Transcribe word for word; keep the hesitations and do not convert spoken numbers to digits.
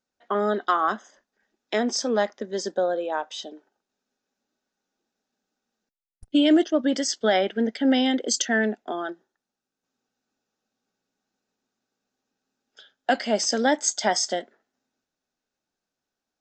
on off and select the visibility option. The image will be displayed when the command is turned on. Okay, so let's test it.